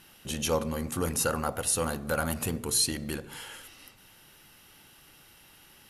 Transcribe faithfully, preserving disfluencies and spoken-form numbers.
oggigiorno influenzare una persona è veramente impossibile.